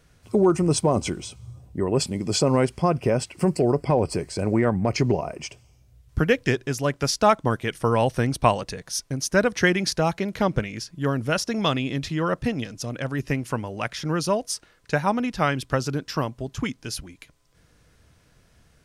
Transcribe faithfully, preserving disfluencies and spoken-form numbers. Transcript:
A word from the sponsors. You're listening to the Sunrise Podcast from Florida Politics, and we are much obliged. PredictIt is like the stock market for all things politics. Instead of trading stock in companies, you're investing money into your opinions on everything from election results to how many times President Trump will tweet this week.